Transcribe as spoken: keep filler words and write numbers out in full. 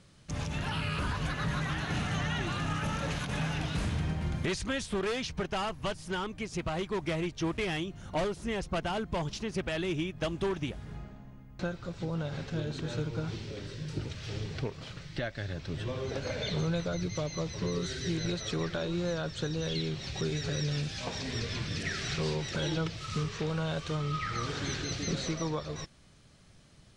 इसमें सुरेश प्रताप वत्स नाम के सिपाही को गहरी चोटें आईं और उसने अस्पताल पहुंचने से पहले ही दम तोड़ दिया। सर का फोन आया था एसओ सर का। तो क्या कह रहे थे? उन्होंने कहा कि पापा को सीरियस चोट आई है, आप चले आइए, कोई है नहीं। तो पहला फोन आया तो हम उसी को